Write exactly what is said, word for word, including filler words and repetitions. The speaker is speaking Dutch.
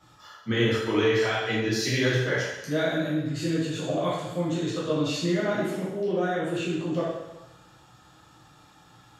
menig collega in de serieuze pers. Ja, en, en die zinnetjes op een achtergrondje, is dat dan een sneer naar Yves van der Kolderweijer of is jullie contact?